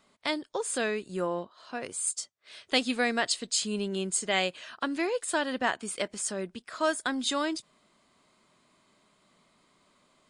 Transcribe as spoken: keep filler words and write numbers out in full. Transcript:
and also your host. Thank you very much for tuning in today. I'm very excited about this episode because I'm joined